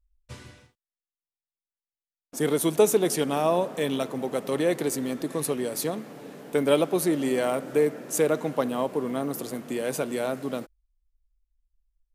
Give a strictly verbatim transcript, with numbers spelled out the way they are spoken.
Si resultas seleccionado en la convocatoria de crecimiento y consolidación, tendrás la posibilidad de ser acompañado por una de nuestras entidades aliadas durante